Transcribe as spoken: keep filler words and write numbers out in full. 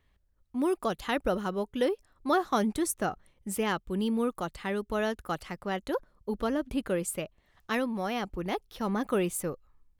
মোৰ কথাৰ প্ৰভাৱক লৈ মই সন্তুষ্ট যে আপুনি মোৰ কথাৰ ওপৰত কথা কোৱাটো উপলব্ধি কৰিছে আৰু মই আপোনাক ক্ষমা কৰিছোঁ।